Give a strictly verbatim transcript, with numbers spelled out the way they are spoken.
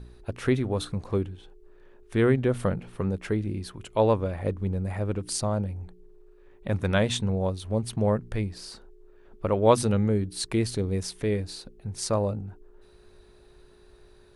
a treaty was concluded, very different from the treaties which Oliver had been in the habit of signing, and the nation was once more at peace, but it was in a mood scarcely less fierce and sullen